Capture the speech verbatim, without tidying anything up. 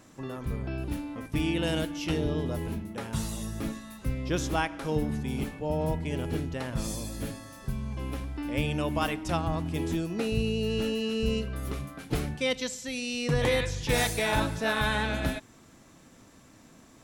Number, feeling a chill up and down, just like cold feet walking up and down. Ain't nobody talking to me. Can't you see that it's checkout time?